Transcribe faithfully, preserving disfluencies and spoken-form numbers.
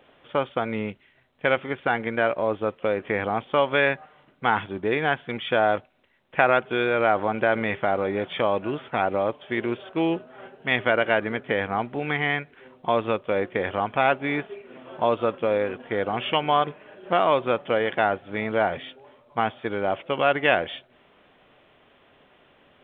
ساسانی، ترافیک سنگین در آزادراه تهران ساوه، محدوده نسیم شهر، تردد روان در محورهای چالوس، هرات، فیروزکوه، محور قدیم تهران بومهن، آزادراه تهران پردیس، آزادراه تهران شمال و آزادراه قزوین رشت. مسیر رفت و برگشت.